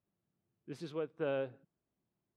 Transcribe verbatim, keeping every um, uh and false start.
This is what the